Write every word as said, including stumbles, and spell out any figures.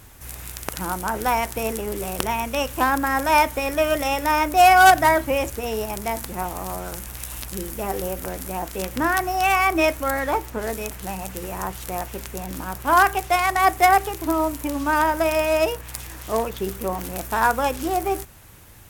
Come a lefty Lululandy, come a lefty Lululandy, oh, there's whiskey in the jar. He delivered up his money and it were a pretty plenty. I stuck it in my pocket and I took it home to Molly. Oh, she told me if I would give it